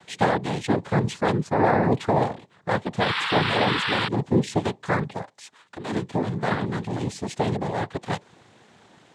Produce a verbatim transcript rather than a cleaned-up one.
Sustainable architect.